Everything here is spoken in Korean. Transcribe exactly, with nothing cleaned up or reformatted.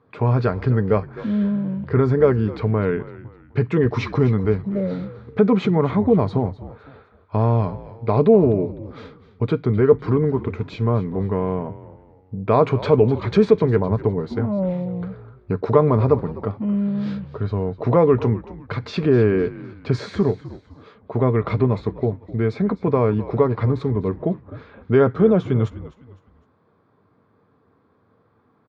좋아하지 않겠는가 음. 그런 생각이 정말 백 중에 구십구였는데 네. 팬덤싱어를 하고 나서 아 나도 어쨌든 내가 부르는 것도 좋지만 뭔가 나조차 너무 갇혀 있었던 게 많았던 거였어요. 어. 예, 국악만 하다 보니까 음. 그래서 국악을 좀 갇히게 제 스스로 국악을 가둬놨었고 근데 생각보다 이 국악의 가능성도 넓고 내가 표현할 수 있는